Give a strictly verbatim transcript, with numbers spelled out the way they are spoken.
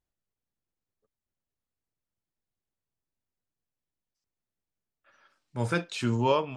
En fait, tu vois,